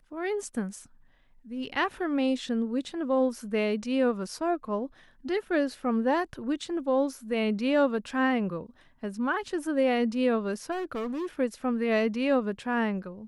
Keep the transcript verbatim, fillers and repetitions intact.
For instance, the affirmation which involves the idea of a circle differs from that which involves the idea of a triangle, as much as the idea of a circle differs from the idea of a triangle.